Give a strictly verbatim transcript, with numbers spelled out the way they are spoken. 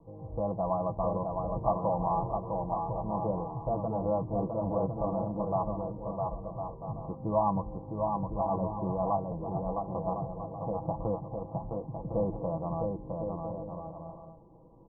selkävaivataudut katoamaan, katoamaan. No kyllä, sieltä ne hyötyy sen vuoden pystyy aamusta, pystyy aamusta vähän leikkiä ja laittaa ja laittaa. Seittä, seittä, seittä, seittä ja sanoi, seittä ja sanoi.